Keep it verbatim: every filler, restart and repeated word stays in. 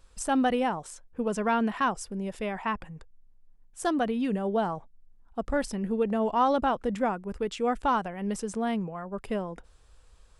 Somebody else who was around the house when the affair happened. Somebody you know well. A person who would know all about the drug with which your father and Missus Langmore were killed."